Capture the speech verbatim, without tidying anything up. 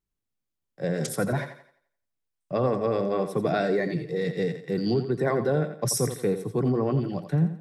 آه، فده اه اه اه فبقى يعني آه، آه، المود بتاعه ده أثر في في فورمولا واحد من وقتها.